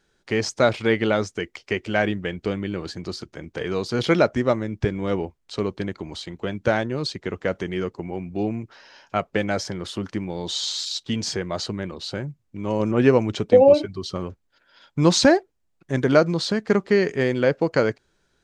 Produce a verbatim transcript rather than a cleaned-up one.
que estas reglas de que Clark inventó en mil novecientos setenta y dos es relativamente nuevo, solo tiene como cincuenta años y creo que ha tenido como un boom apenas en los últimos quince más o menos, ¿eh? No, no lleva mucho tiempo ¿Por? siendo usado. No sé, en realidad no sé, creo que en la época de